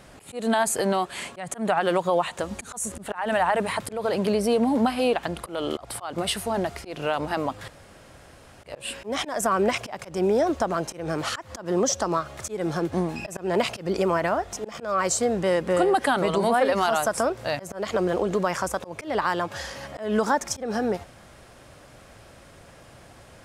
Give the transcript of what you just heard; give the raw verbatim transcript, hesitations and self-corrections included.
كثير ناس انه يعتمدوا على لغه واحده، ممكن خاصه في العالم العربي حتى اللغه الانجليزيه ما هي عند كل الاطفال، ما يشوفوها انها كثير مهمه. نحن اذا عم نحكي اكاديميا طبعا كثير مهم، حتى بالمجتمع كثير مهم. مم. اذا بدنا نحكي بالامارات نحن عايشين ب ب كل مكان مو في الامارات خاصه. ايه؟ اذا نحن بدنا نقول دبي خاصه وكل العالم، اللغات كثير مهمه.